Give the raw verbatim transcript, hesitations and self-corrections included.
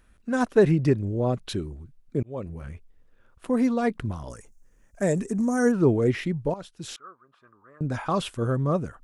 Not that he didn't want to, in one way, for he liked Molly, and admired the way she bossed the servants and ran the house for her mother.